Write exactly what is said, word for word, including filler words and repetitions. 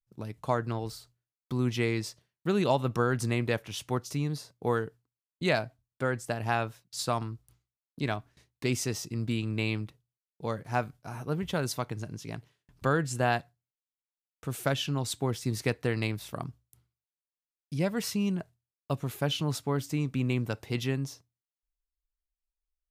like Cardinals, Blue Jays, really all the birds named after sports teams, or yeah, birds that have some, you know, basis in being named or have, uh, let me try this fucking sentence again. Birds that professional sports teams get their names from. You ever seen a professional sports team be named the Pigeons?